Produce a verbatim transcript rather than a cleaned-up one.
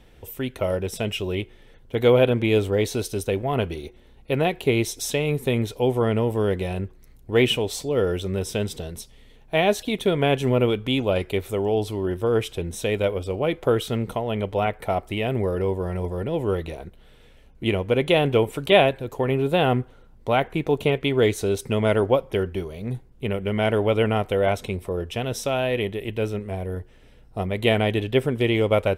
free card, essentially, to go ahead and be as racist as they want to be. In that case, saying things over and over again, racial slurs in this instance. I ask you to imagine what it would be like if the roles were reversed and say that was a white person calling a black cop the N-word over and over and over again. You know, but again, don't forget, according to them, black people can't be racist no matter what they're doing. You know, no matter whether or not they're asking for a genocide, it, it doesn't matter. Um, again, I did a different video about that